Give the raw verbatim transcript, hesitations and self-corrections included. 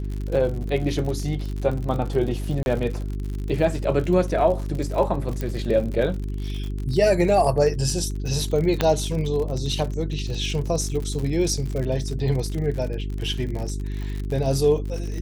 ähm, englische Musik, dann man natürlich viel mehr mit. Ich weiß nicht, aber du hast ja auch, du bist auch am Französisch lernen, gell? Ja, genau, aber das ist, das ist bei mir gerade schon so, also ich habe wirklich, das ist schon fast luxuriös im Vergleich zu dem, was du mir gerade beschrieben hast. Denn also,